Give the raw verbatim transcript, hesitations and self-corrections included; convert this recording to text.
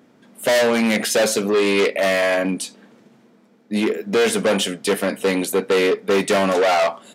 following excessively, and you, there's a bunch of different things that they, they don't allow.